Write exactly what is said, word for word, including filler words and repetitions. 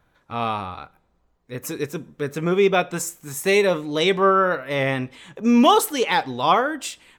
Uh, it's a, it's a it's a movie about this the state of labor and mostly at large,